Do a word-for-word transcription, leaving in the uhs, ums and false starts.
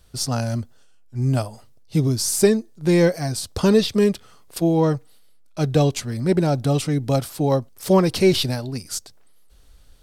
Islam. No. He was sent there as punishment for adultery. Maybe not adultery, but for fornication at least.